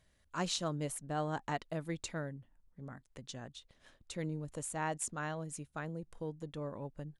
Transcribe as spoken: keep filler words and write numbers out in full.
"I shall miss Bella at every turn," remarked the judge, turning with a sad smile as he finally pulled the door open.